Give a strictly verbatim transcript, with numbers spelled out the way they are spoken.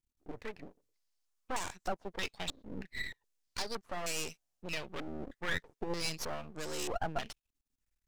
you're drinking? Yeah, that's a great question. I would say, you know, when we're experiencing really immense